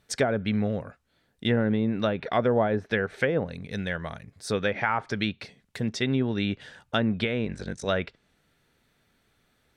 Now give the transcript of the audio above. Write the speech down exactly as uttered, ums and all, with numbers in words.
It's got to be more. You know what I mean? Like, otherwise they're failing in their mind. So they have to be c- continually on gains. And it's like,